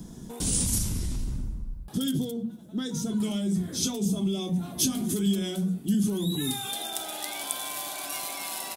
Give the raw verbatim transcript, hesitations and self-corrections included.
People, make some noise, show some love, chant for the air, youth vocal.